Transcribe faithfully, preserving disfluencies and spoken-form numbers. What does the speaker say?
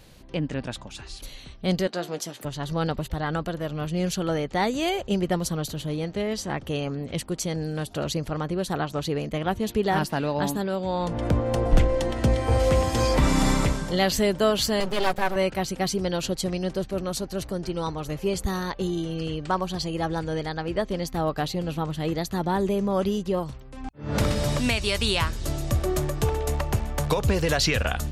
entre otras cosas. Entre otras muchas cosas. Bueno, pues para no perdernos ni un solo detalle, invitamos a nuestros oyentes a que escuchen nuestros informativos a las dos y veinte. Gracias, Pilar. Hasta luego. Hasta luego. Las eh, dos eh, de la tarde, casi casi menos ocho minutos, pues nosotros continuamos de fiesta y vamos a seguir hablando de la Navidad y en esta ocasión nos vamos a ir hasta Valdemorillo. Mediodía. COPE de la Sierra.